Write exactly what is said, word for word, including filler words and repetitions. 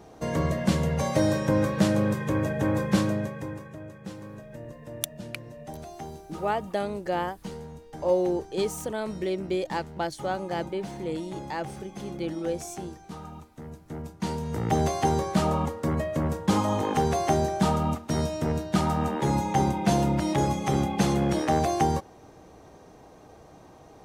Guadanga ou esran blembe ak paswanga be flei Afrique de l'Ouest.